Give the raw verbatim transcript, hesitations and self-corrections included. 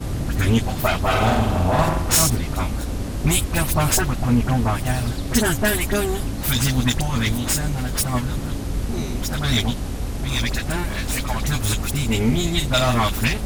Venu pour faire peur, noir, prendre des comptes. Mais quand vous pensez à votre premier compte bancaire, tu sais, dans le temps à l'école, vous faisiez vos dépôts avec vos scènes dans la petite enveloppe. Hum, c'était bien bon. Mais avec le temps, ce compte-là vous a coûté des milliers de dollars en frais,